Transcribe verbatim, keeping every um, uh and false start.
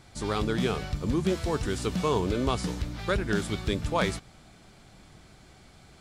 around their young, a moving fortress of bone and muscle. Predators would think twice